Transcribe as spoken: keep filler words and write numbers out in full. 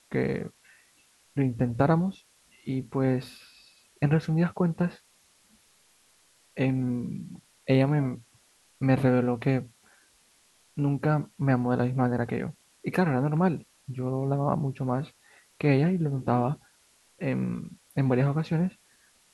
que lo intentáramos y pues, en resumidas cuentas, em, ella me, me reveló que nunca me amó de la misma manera que yo. Y claro, era normal, yo la amaba mucho más que ella y le notaba en, en varias ocasiones,